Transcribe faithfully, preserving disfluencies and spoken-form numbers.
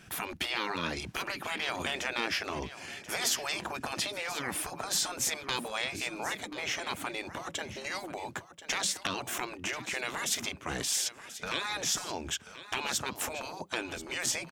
From P R I, Public Radio International. This week we continue our focus on Zimbabwe in recognition of an important new book just out from Duke University Press, Lion Songs, Thomas Mapfumo and the Music